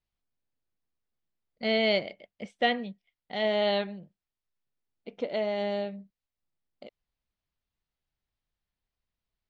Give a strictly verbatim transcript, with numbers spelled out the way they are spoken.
آه استني. آم، ك- آم،